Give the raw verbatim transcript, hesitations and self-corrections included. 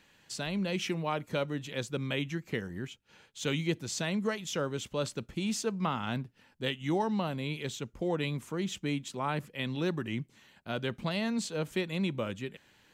Same nationwide coverage as the major carriers. So you get the same great service plus the peace of mind that your money is supporting free speech, life, and liberty. Uh, their plans uh, fit any budget.